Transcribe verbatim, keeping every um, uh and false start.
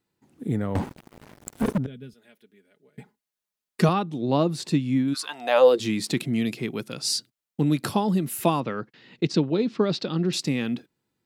you know, that doesn't have to be that way. God loves to use analogies to communicate with us. When we call him Father, it's a way for us to understand